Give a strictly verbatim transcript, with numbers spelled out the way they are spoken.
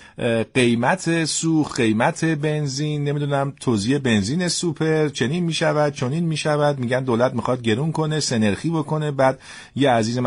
قیمت سوخت، قیمت بنزین، نمیدونم توزیع بنزین سوپر چنین میشود چنین میشود، میگن دولت میخواد گرون کنه، سنرخی بکنه. بعد یه عزیز